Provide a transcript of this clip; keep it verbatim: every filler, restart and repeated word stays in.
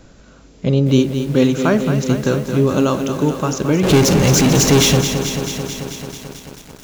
And indeed, barely five minutes later, we were allowed to go past the barricades and exit the station.